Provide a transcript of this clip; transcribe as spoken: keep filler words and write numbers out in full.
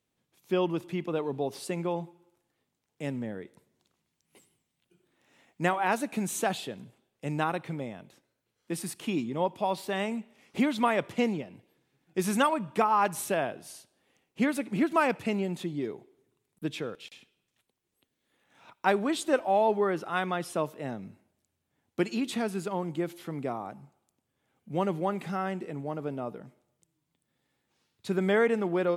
filled with people that were both single and married. Now, as a concession and not a command, this is key. You know what Paul's saying? Here's my opinion. This is not what God says. Here's, a, here's my opinion to you, the church. I wish that all were as I myself am, but each has his own gift from God, one of one kind and one of another. To the married and the widow,